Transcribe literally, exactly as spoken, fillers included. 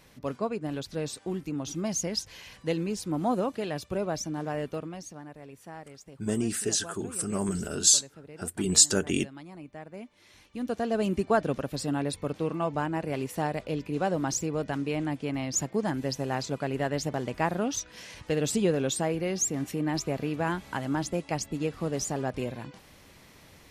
por COVID en los tres últimos meses, del mismo modo que las pruebas en Alba de Tormes se van a realizar este jueves. Many physical phenomena have been studied. Y un total de veinticuatro profesionales por turno van a realizar el cribado masivo también a quienes acudan desde las localidades de Valdecarros, Pedrosillo de los Aires y Encinas de Arriba, además de Castillejo de Salvatierra.